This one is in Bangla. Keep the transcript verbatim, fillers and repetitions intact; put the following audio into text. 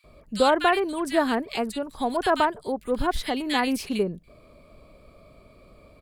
দরবারে নূরজাহান একজন ক্ষমতাবান ও প্রভাবশালী নারী ছিলেন।